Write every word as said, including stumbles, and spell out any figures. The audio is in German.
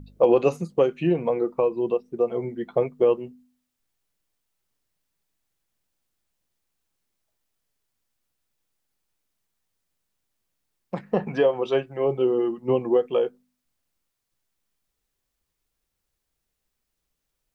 Aber das ist bei vielen Mangaka so, dass sie dann irgendwie krank werden. Die haben wahrscheinlich nur eine, nur ein Work-Life.